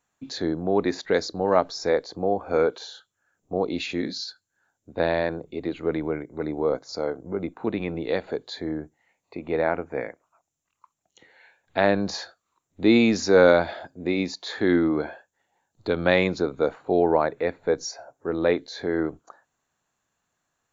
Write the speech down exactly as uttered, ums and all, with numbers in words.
to more distress, more upset, more hurt, more issues than it is really, really, really worth. So really putting in the effort to to get out of there. And these uh, these two domains of the four right efforts relate to